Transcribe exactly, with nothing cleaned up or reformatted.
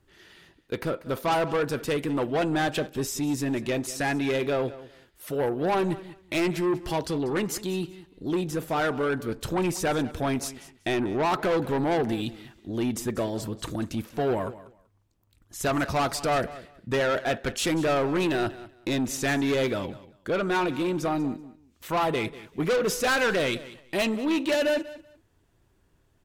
The, the Firebirds have taken the one matchup this season against San Diego four one. Andrew Paltolarinsky leads the Firebirds with twenty-seven points, and Rocco Grimaldi leads the Gulls with twenty-four. seven o'clock start there at Pachinga Arena in San Diego. Good amount of games on Friday. We go to Saturday, and we get a